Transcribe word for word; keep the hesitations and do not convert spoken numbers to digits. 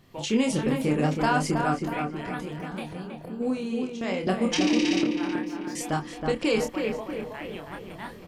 cinese perché in realtà si tratta in cui cioè la cucina perché